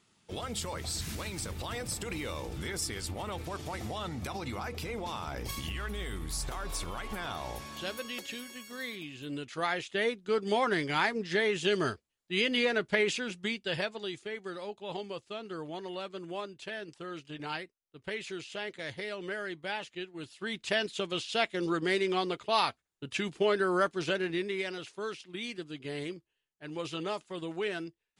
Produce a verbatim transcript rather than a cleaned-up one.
One choice, Wayne's Appliance Studio. This is one oh four point one W I K Y. Your news starts right now. seventy-two degrees in the tri-state. Good morning. I'm Jay Zimmer. The Indiana Pacers beat the heavily favored Oklahoma Thunder one eleven to one ten Thursday night. The Pacers sank a Hail Mary basket with three-tenths of a second remaining on the clock. The two-pointer represented Indiana's first lead of the game and was enough for the win.